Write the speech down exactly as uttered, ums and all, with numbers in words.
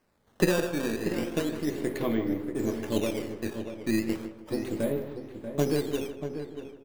Thank you for coming in this collective today.